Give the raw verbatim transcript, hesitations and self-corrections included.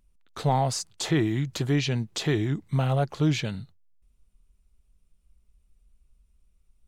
Class two, Division two, Malocclusion.